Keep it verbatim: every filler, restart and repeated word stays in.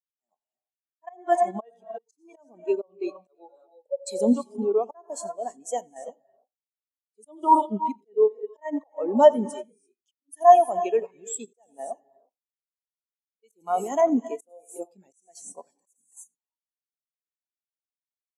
하나님과 정말 깊은 친밀한 관계 가운데 있다고 꼭 재정적 풍요를 허락하시는 건 아니지 않나요? 재정적으로 궁핍해도 하나님과 얼마든지 깊은 사랑의 관계를 나눌 수 있지 않나요? 제 마음에 하나님께서 이렇게 말씀하시는 것 같습니다.